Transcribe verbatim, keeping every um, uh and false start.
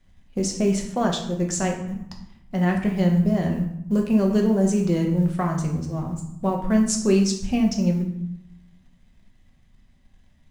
his face flushed with excitement, and after him Ben, looking a little as he did when Phronsie was lost, while Prince squeezed panting in